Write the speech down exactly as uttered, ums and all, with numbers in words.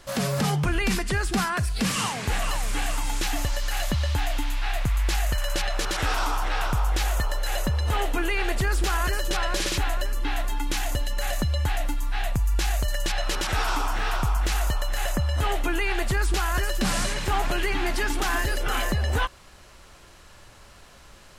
Don't believe me, just watch. Don't believe me, just watch. Just watch. Don't believe me, just watch. Don't believe me, just watch.